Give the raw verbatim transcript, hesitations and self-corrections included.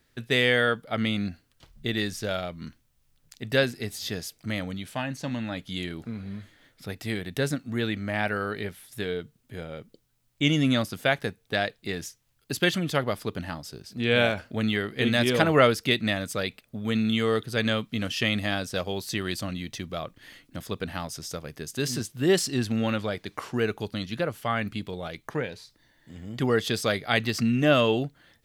there, I mean, it is, um, it does, it's just, man, when you find someone like you, mm-hmm. it's like, dude, it doesn't really matter if the, uh, anything else, the fact that that is, especially when you talk about flipping houses. Yeah. When you're, and Big that's deal. kind of where I was getting at. It's like when you're, because I know, you know, Shane has a whole series on YouTube about, you know, flipping houses, stuff like this. This mm-hmm. is, this is one of like the critical things. You got to find people like Chris mm-hmm. to where it's just like, I just know